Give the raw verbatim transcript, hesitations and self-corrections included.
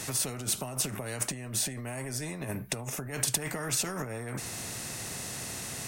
episode is sponsored by F D M C Magazine, and don't forget to take our survey.